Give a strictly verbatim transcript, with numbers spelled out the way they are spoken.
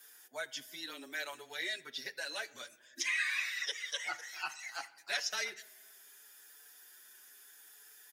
wiped your feet on the mat on the way in, but you hit that like button. That's how you...